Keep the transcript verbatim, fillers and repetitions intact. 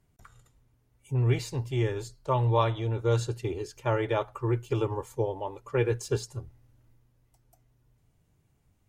In recent years, Donghua University has carried out curriculum reform on the credit system.